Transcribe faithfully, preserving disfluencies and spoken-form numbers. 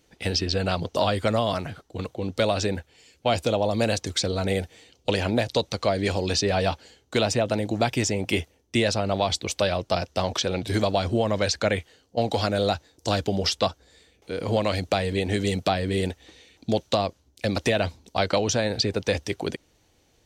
en siis enää, mutta aikanaan, kun, kun pelasin vaihtelevalla menestyksellä, niin olihan ne totta kai vihollisia ja kyllä sieltä niin kuin väkisinkin ties aina vastustajalta, että onko siellä nyt hyvä vai huono veskari, onko hänellä taipumusta huonoihin päiviin, hyviin päiviin, mutta en mä tiedä, aika usein siitä tehtiin kuitenkin